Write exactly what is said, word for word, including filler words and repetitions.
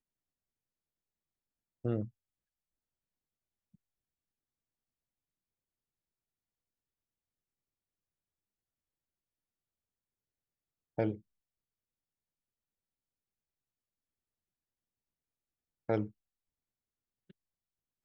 مم. حلو. حلو.